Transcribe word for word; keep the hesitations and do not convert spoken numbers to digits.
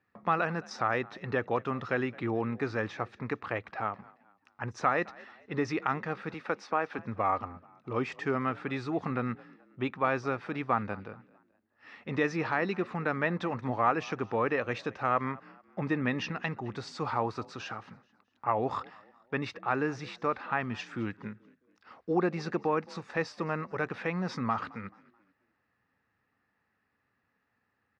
Mal eine Zeit, in der Gott und Religion Gesellschaften geprägt haben. Eine Zeit, in der sie Anker für die Verzweifelten waren, Leuchttürme für die Suchenden, Wegweiser für die Wandernden. In der sie heilige Fundamente und moralische Gebäude errichtet haben, um den Menschen ein gutes Zuhause zu schaffen. Auch wenn nicht alle sich dort heimisch fühlten. Oder diese Gebäude zu Festungen oder Gefängnissen machten.